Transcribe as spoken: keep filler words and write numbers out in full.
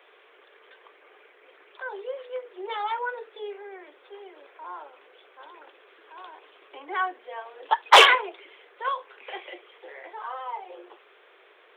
Oh, you, you, now I want to see her too. Oh, oh, oh. I'm now jealous. So, hi.